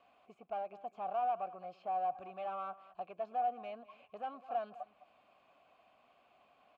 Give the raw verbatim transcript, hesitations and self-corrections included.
participar d'aquesta xerrada per conèixer de primera mà aquest esdeveniment és en Francesc